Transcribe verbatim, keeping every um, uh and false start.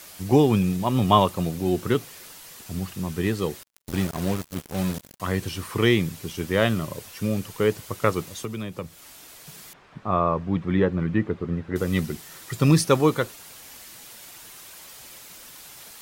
В голову, ну, мало кому в голову придет, а может он обрезал, блин, а может быть он, а это же фрейм, это же реально, а почему он только это показывает, особенно это а, будет влиять на людей, которые никогда не были. Просто мы с тобой как